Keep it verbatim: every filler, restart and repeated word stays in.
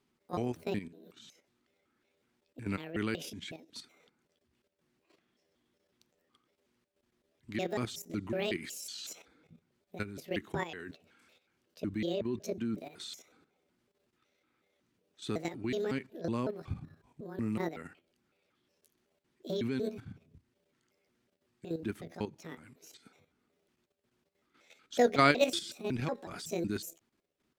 all things in our relationships. Give us the grace that is required to be able to do this, so that we might love one another, even in difficult times. So guide us and help us in this